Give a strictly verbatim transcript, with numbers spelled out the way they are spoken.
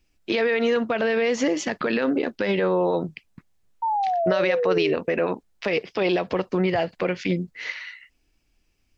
Y había venido un par de veces a Colombia, pero no había podido, pero fue, fue la oportunidad por fin.